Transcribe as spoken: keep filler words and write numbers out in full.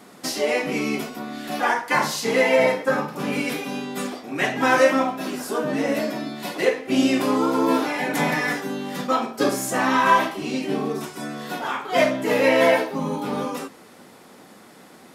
Chérie, t'as caché ton prix, ou mettre ma rêve emprisonnée, et puis vous m'aimez, comme tout ça qui douce, après t'es pour